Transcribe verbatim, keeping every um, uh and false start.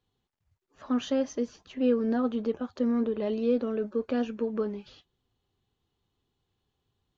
Franchès est située au nord du département de l'Allier dans le Bocage bourbonnais.